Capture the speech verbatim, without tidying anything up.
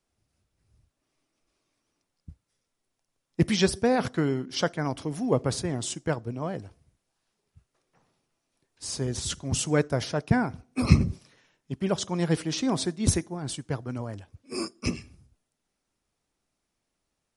Et puis j'espère que chacun d'entre vous a passé un superbe Noël. C'est ce qu'on souhaite à chacun. Et puis lorsqu'on y réfléchit, on se dit, c'est quoi un superbe Noël ?